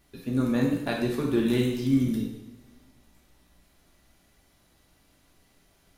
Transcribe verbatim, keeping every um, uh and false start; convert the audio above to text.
ce phénomène à défaut de l'éliminer.